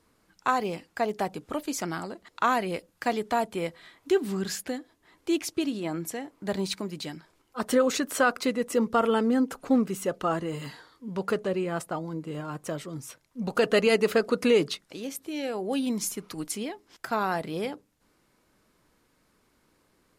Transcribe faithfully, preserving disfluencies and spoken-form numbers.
Are calitate profesională, are calitate de vârstă, de experiență, dar nici cum de gen. Ați reușit să accedeți în Parlament? Cum vi se pare bucătăria asta unde ați ajuns? Bucătăria de făcut legi. Este o instituție care